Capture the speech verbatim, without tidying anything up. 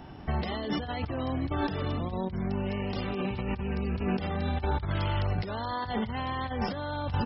as I go my own way. God has a